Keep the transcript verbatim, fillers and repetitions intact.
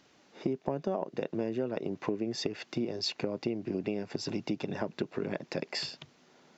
He pointed out that measures like improving safety and security in buildings and facilities can help to prevent attacks